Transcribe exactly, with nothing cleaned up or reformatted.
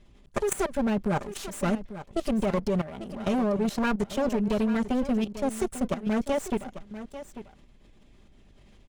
Come send for my bro, she said. He can get a dinner anyway, or we shall have the children getting nothing to eat till six again, like yesterday.